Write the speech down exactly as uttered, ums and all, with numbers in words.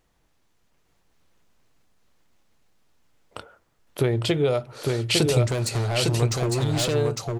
对，这个对，是挺赚钱的，还有什么宠物医生，宠